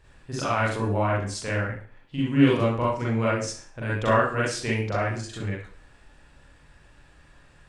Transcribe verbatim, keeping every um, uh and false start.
His eyes were wide and staring. He reeled on buckling legs, and a dark red stain dyed his tunic.